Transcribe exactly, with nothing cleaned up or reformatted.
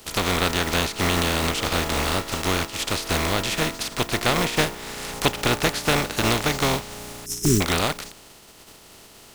Sportowym Radia Gdańsk imienia Janusza Hajduna. To było jakiś czas temu, a dzisiaj spotykamy się pod pretekstem nowego singla,